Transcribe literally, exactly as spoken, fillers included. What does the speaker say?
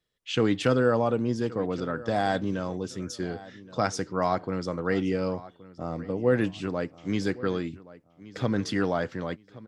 show each other a lot of music, or was it our dad, you know, listening to classic rock when it was on the radio? Um, but where did your like music really come into your life? And you're like,